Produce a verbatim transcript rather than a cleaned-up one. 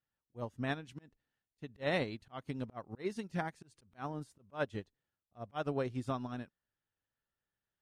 Wealth Management. Today, talking about raising taxes to balance the budget. Uh, by the way, he's online at